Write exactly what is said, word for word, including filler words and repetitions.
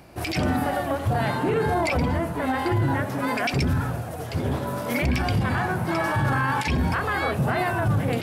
そのポスター ユーフォー を目指した幕になっています。地面の玉の強さは天の岩山の変